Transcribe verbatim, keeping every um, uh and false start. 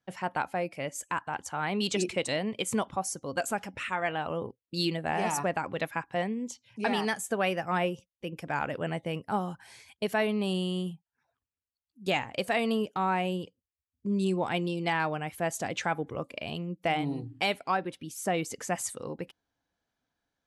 have had that focus at that time. You just you, couldn't. It's not possible. That's like a parallel universe yeah. where that would have happened. Yeah. I mean, that's the way that I think about it when I think, oh, if only, yeah, if only I knew what I knew now when I first started travel blogging, then mm. ev- I would be so successful because